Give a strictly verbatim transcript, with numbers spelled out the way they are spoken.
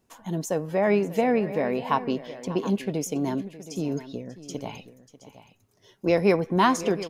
And I'm so very, very, very happy to be introducing them to you here today. We are here with Master